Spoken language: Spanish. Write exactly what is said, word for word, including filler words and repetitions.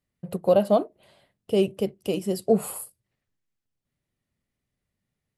tu corazón que, que, que dices, uff,